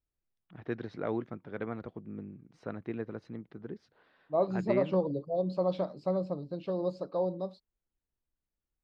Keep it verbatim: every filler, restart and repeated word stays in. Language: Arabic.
هتدرس الاول، فانت غالبا هتاخد من سنتين لثلاث سنين بتدرس. أنا قصدي سنة بعدين شغل، فاهم؟ سنة ش... سنة سنتين شغل بس أكون نفسي.